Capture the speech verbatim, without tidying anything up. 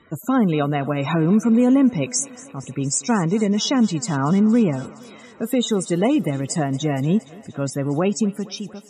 They're finally on their way home from the Olympics after being stranded in a shanty town in Rio. Officials delayed their return journey because they were waiting for cheaper